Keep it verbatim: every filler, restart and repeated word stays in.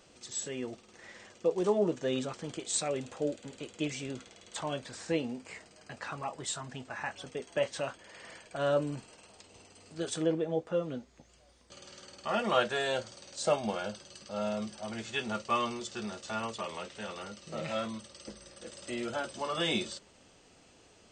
to seal. But with all of these, I think it's so important it gives you time to think and come up with something perhaps a bit better, um, that's a little bit more permanent. I had an idea somewhere. Um, I mean, if you didn't have bones, didn't have towels, unlikely, I know. But, yeah. um, if you had one of these.